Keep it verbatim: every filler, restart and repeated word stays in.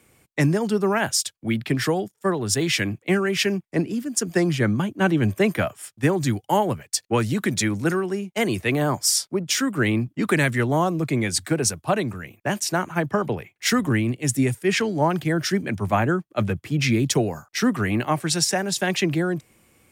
And they'll do the rest. Weed control, fertilization, aeration, and even some things you might not even think of. They'll do all of it, while you can do literally anything else. With TruGreen, you can have your lawn looking as good as a putting green. That's not hyperbole. TruGreen is the official lawn care treatment provider of the P G A Tour. TruGreen offers a satisfaction guarantee.